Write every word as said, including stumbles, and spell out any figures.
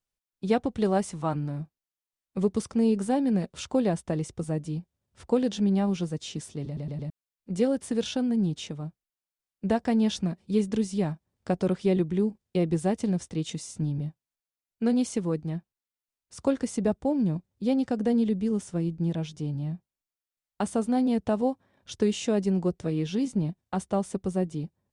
Я поплелась в ванную. Выпускные экзамены в школе остались позади, в колледж меня уже зачислили. Делать совершенно нечего. Да, конечно, есть друзья, которых я люблю и обязательно встречусь с ними. Но не сегодня. Сколько себя помню, я никогда не любила свои дни рождения. Осознание того, что еще один год твоей жизни остался позади,